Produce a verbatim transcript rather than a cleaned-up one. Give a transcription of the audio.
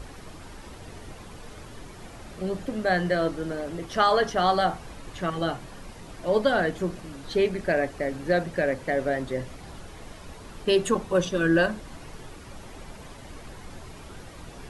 Unuttum ben de adını. Çağla Çağla. Çağla. O da çok şey bir karakter. Güzel bir karakter bence. Şey çok başarılı.